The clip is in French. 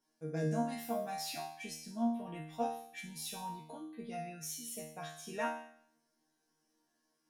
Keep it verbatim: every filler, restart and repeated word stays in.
bah, dans mes formations, justement pour les profs, je me suis rendu compte qu'il y avait aussi cette partie-là